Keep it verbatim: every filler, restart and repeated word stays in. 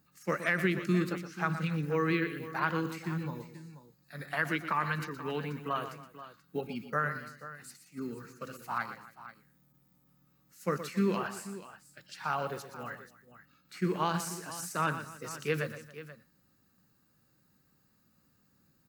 For every boot accompanying warrior in battle tumult, and every garment rolled in blood will be burned as fuel for the fire. For to us a child is born, to us a son is given,